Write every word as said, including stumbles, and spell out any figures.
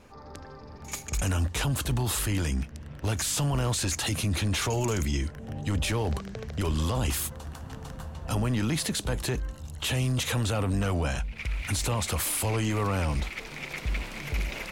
An uncomfortable feeling, like someone else is taking control over you, your job, your life. And when you least expect it, change comes out of nowhere and starts to follow you around.